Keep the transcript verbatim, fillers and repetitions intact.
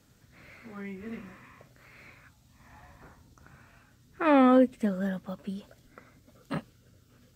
Where are you getting it? Oh, look at the little puppy.